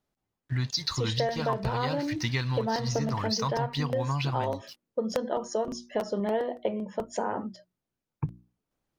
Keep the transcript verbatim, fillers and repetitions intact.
Le titre de vicaire impérial fut également utilisé dans le Saint-Empire romain germanique. Und sind auch sonst personell eng verzahnt.